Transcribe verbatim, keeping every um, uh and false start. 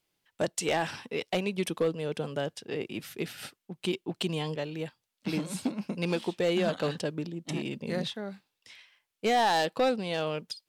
But yeah, I need you to call me out on that uh, if if uki, ukiniangalia please. Nimekupea hiyo accountability. Yeah, sure. Yeah, call me out.